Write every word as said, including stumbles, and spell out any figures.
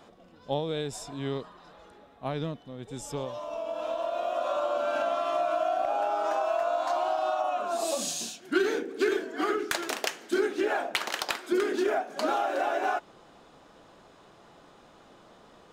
always you, I don't know, it is so. Türkiye! Türkiye!